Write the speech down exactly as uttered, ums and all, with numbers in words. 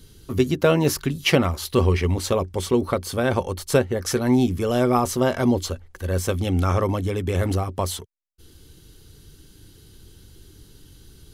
Viditelně sklíčená z toho, že musela poslouchat svého otce, jak se na ní vylévá své emoce, které se v něm nahromadily během zápasu.